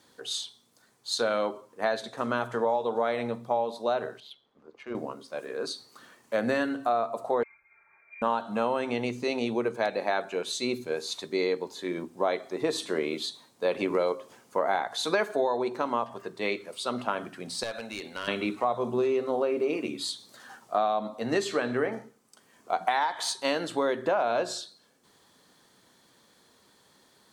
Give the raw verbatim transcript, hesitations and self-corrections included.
So it has to come after all the writing of Paul's letters, the true ones, that is. And then, uh, of course, not knowing anything, he would have had to have Josephus to be able to write the histories that he wrote for Acts. So therefore, we come up with a date of sometime between seventy and ninety, probably in the late eighties. Um, in this rendering, uh, Acts ends where it does